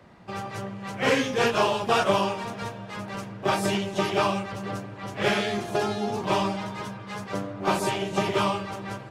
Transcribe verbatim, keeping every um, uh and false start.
ای دلاوران بسیجیان، ای خوبان بسیجیان،